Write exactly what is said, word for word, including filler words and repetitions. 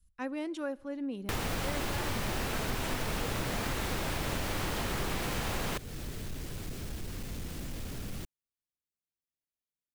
I ran joyfully to meet him.